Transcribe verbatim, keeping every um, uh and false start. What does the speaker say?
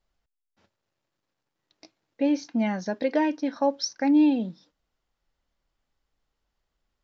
песня запрягайте хопс коней